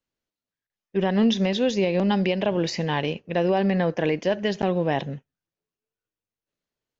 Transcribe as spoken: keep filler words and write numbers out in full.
Durant uns mesos hi hagué un ambient revolucionari, gradualment neutralitzat des del govern.